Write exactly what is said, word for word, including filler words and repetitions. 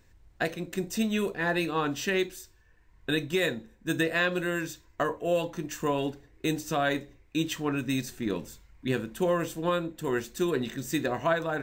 I can continue adding on shapes. And again, the diameters are all controlled inside each one of these fields. We have the torus one, torus two, and you can see the highlighter